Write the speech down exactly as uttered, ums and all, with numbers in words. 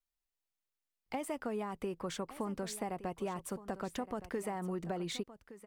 Ezek a játékosok fontos szerepet játszottak a csapat közelmúltbeli sikerében.